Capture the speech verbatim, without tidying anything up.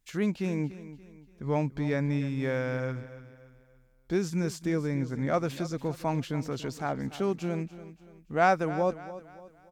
drinking. There won't be any uh, business dealings, any other physical functions such as having children. Rather, what